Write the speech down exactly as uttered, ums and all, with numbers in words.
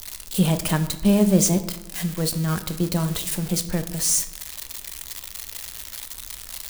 He had come to pay a visit, and was not to be daunted from his purpose.